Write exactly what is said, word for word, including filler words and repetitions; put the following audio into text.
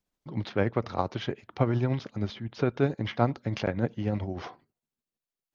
Um zwei quadratische Eckpavillons an der Südseite entstand ein kleiner Ehrenhof.